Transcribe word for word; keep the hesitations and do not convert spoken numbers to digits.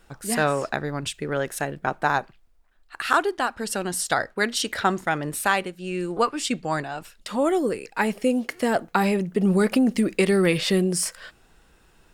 Yes. So everyone should be really excited about that. How did that persona start? Where did she come from inside of you? What was she born of? Totally. I think that I have been working through iterations